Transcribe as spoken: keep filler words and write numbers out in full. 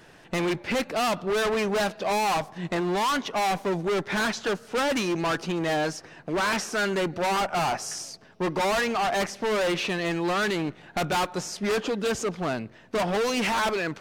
And we pick up where we left off and launch off of where Pastor Freddie Martinez last Sunday brought us regarding our exploration and learning about the spiritual discipline, the holy habit and